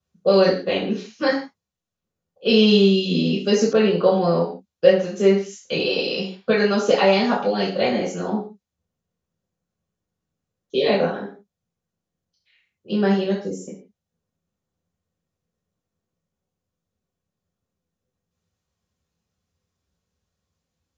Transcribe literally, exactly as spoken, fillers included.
o el pen. Y fue súper incómodo. Entonces, eh, pero no sé, allá en Japón hay trenes, ¿no? Sí, ¿verdad? Imagino que sí.